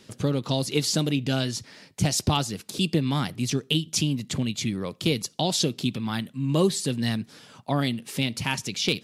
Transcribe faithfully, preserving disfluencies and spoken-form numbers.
of protocols if somebody does test positive. Keep in mind, these are eighteen to twenty-two-year-old kids. Also keep in mind, most of them are in fantastic shape.